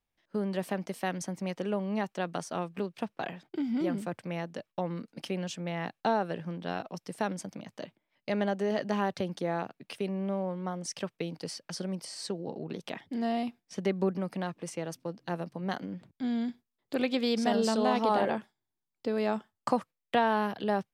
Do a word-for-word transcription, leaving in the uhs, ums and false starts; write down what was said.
hundrafemtiofem centimeter långa att drabbas av blodproppar. Mm-hmm. Jämfört med om kvinnor som är över hundraåttiofem centimeter. Jag menar, det, det här tänker jag, kvinnor och mans kropp är inte, alltså de är inte så olika. Nej. Så det borde nog kunna appliceras på, även på män. Mm. Då lägger vi i mellanläge där då. Du och jag. Korta löp,